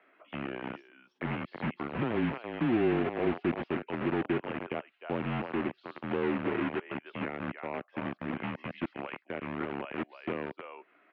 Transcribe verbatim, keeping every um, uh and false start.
He is also just like a little bit like that funny sort of slow way that like Keanu talks in his movies. He's just like that in real life. So